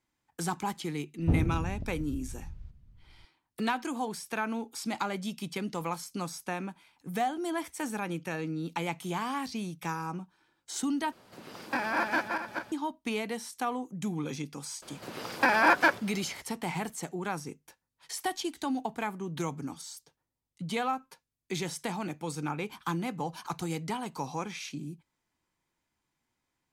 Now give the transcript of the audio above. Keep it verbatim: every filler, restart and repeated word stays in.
Zaplatili nemalé peníze. Na druhou stranu jsme ale díky těmto vlastnostem velmi lehce zranitelní a jak já říkám, sundat piedestalu důležitosti. Když chcete herce urazit, stačí k tomu opravdu drobnost. Dělat, že jste ho nepoznali, a nebo, a to je daleko horší,